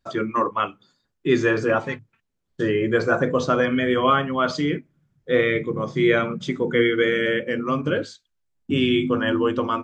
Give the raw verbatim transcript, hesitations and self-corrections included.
normal. Y desde hace, sí, desde hace cosa de medio año o así, eh, conocí a un chico que vive en Londres y con él voy tomando